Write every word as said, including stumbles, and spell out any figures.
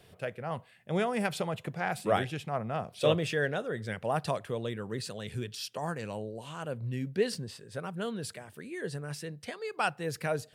take it on. And we only have so much capacity. Right. There's just not enough. So, so let me share another example. I talked to a leader recently who had started a lot of new businesses. And I've known this guy for years. And I said, tell me about this, because